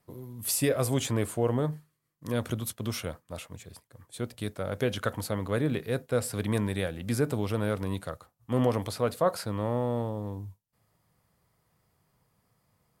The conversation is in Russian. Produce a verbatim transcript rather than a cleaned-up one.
все озвученные формы придутся по душе нашим участникам. Все-таки это, опять же, как мы с вами говорили, это современные реалии. Без этого уже, наверное, никак. Мы можем посылать факсы, но